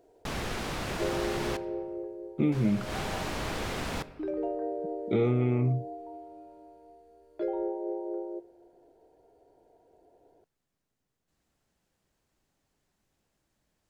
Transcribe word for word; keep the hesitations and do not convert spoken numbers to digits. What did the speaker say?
Uhum. Hum,